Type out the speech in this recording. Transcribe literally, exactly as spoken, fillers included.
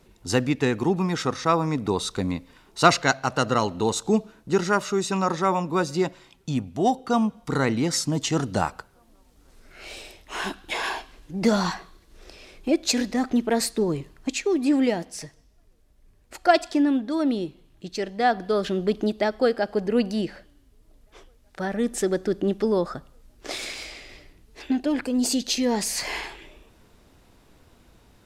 забитая грубыми шершавыми досками. Сашка отодрал доску, державшуюся на ржавом гвозде, и боком пролез на чердак. Да, этот чердак непростой. А чего удивляться? В Катькином доме и чердак должен быть не такой, как у других. Порыться бы тут неплохо. Но только не сейчас.